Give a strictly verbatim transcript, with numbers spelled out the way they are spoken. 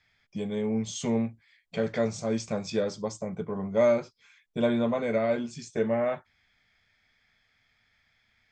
tiene un zoom que alcanza distancias bastante prolongadas. De la misma manera, el sistema